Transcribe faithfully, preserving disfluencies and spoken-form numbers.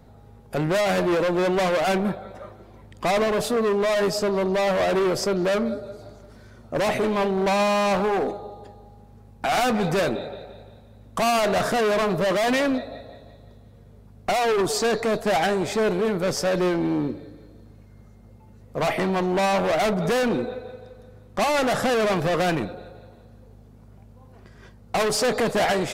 الباهلي رضي الله عنه قال رسول الله صلى الله عليه وسلم: رحم الله عبدا قال خيرا فغنم أو سكت عن شر فسلم. رحم الله عبدا قال خيرا فغنم أو سكت عن